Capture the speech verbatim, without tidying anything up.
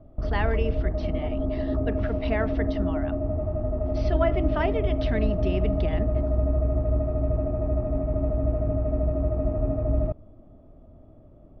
Clarity for today, but prepare for tomorrow. So I've invited attorney David Gent.